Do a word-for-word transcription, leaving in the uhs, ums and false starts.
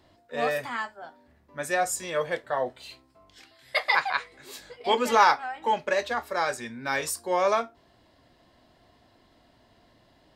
Gostava. É, mas é assim, é o recalque. Vamos lá, complete a frase. Na escola...